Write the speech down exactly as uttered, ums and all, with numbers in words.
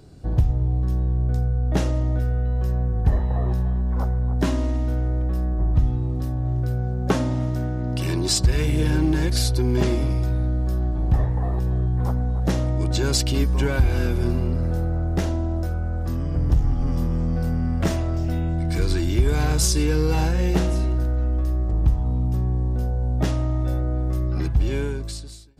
Can you stay here next to me? We'll just keep driving. Because of you I see a light. The Buick's